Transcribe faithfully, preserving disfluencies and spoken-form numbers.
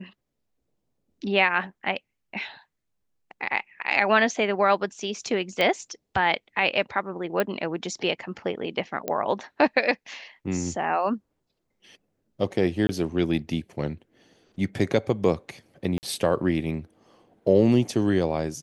Yeah, I I, I want to say the world would cease to exist, but I it probably wouldn't. It would just be a completely different world. Hmm. So, Okay, here's a really deep one. You pick up a book and you start reading, only to realize